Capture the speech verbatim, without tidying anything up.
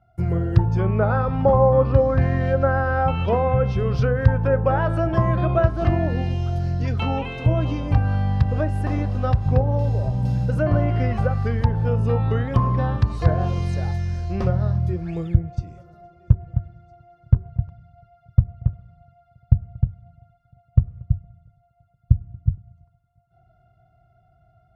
Мить не можу і не хочу жити без них, без рук і губ твоїх. Весь світ навколо заникий, затих, зупинка серця на півмиті.